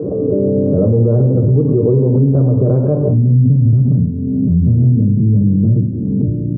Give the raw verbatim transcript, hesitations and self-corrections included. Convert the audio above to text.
Dalam unggahan tersebut, Jokowi meminta masyarakat